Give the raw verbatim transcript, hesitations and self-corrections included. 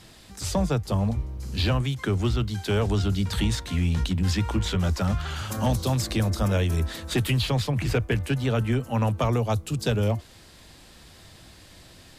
Sans attendre, j'ai envie que vos auditeurs, vos auditrices qui, qui nous écoutent ce matin entendent ce qui est en train d'arriver. C'est une chanson qui s'appelle Te dire adieu, on en parlera tout à l'heure.